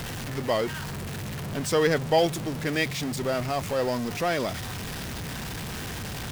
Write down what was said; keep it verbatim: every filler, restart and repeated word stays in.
to the boat, and so we have boltable connections about halfway along the trailer.